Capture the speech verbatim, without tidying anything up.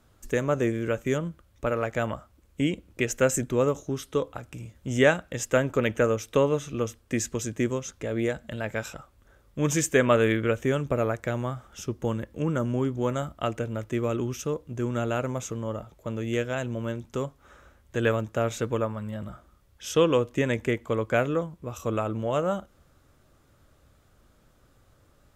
Sistema de vibración para la cama y que está situado justo aquí. Ya están conectados todos los dispositivos que había en la caja. Un sistema de vibración para la cama supone una muy buena alternativa al uso de una alarma sonora cuando llega el momento de levantarse por la mañana. Solo tiene que colocarlo bajo la almohada